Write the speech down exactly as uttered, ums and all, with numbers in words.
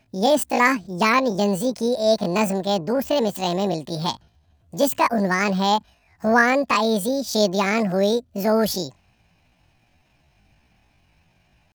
یہ اصطلاح یان ینزی کی ایک نظم کے دوسرے مصرعے میں ملتی ہے جس کا عنوان ہے ہوان تائیزی شیدیان ہوئی زوشی۔